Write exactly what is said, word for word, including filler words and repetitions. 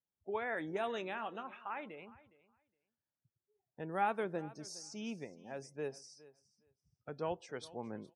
square, yelling out, not hiding. And rather than deceiving, as this adulterous woman